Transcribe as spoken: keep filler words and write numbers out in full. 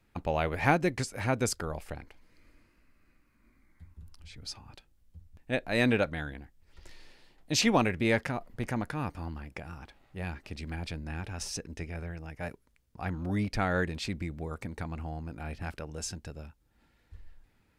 I had the, had this girlfriend. She was hot. I ended up marrying her. And she wanted to be a cop, become a cop. Oh my God. Yeah. Could you imagine that? Us sitting together like I, I'm retired and she'd be working, coming home, and I'd have to listen to the